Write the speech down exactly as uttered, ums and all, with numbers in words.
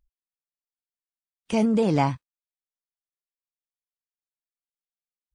Candela.